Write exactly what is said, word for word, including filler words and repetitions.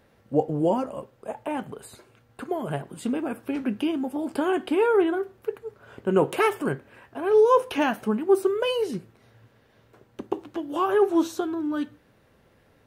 What? What? Uh, Atlas. Come on, Atlas. You made my favorite game of all time, Terry. And I freaking... No, no, Catherine. And I love Catherine. It was amazing. But, but, but why all of a sudden, like...